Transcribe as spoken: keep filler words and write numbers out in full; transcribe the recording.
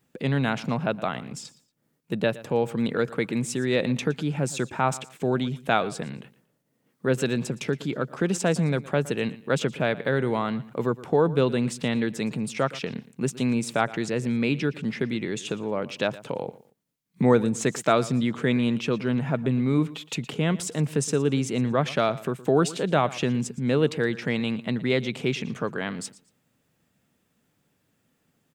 international headlines. The death toll from the earthquake in Syria and Turkey has surpassed forty thousand. Residents of Turkey are criticizing their president, Recep Tayyip Erdogan, over poor building standards and construction, listing these factors as major contributors to the large death toll. More than six thousand Ukrainian children have been moved to camps and facilities in Russia for forced adoptions, military training, and re-education programs.